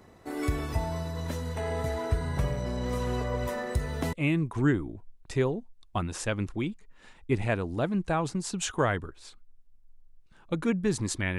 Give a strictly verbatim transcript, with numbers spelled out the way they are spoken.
And grew till, on the seventh week, it had eleven thousand subscribers. A good businessman